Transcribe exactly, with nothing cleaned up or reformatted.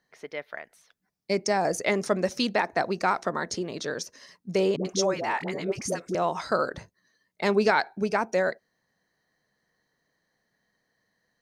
makes a difference. It does. And from the feedback that we got from our teenagers, they enjoy that and it makes them feel heard. And we got, we got their